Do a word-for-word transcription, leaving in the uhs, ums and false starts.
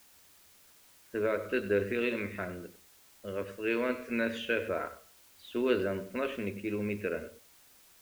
Tebɛed taddart Iɣil Mḥend ɣef tɣiwant n At Ccafaɛ s wazal n tnac n yikilumitren.